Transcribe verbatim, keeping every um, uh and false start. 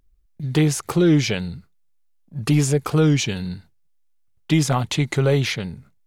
Disclusion, disocclusion, disarticulation.